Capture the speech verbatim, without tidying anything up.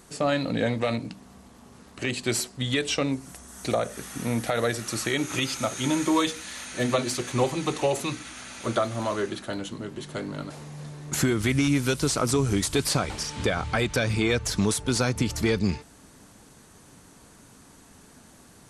sein und irgendwann bricht es, wie jetzt schon teilweise zu sehen, bricht nach innen durch. Irgendwann ist der Knochen betroffen und dann haben wir wirklich keine Möglichkeit mehr. Ne? Für Willi wird es also höchste Zeit. Der Eiterherd muss beseitigt werden.